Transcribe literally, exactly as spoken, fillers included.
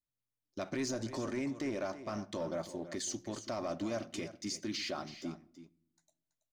La presa di corrente era a pantografo che supportava due archetti striscianti.